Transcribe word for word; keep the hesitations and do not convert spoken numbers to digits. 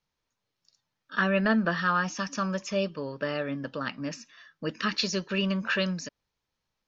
I remember how I sat on the table there in the blackness, with patches of green and crimson.